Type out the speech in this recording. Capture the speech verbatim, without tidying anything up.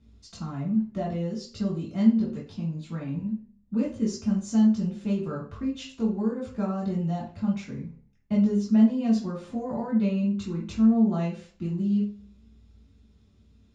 time, that is, till the end of the king's reign, with his consent and favour preached the word of God in that country, and as many as were foreordained to eternal life believed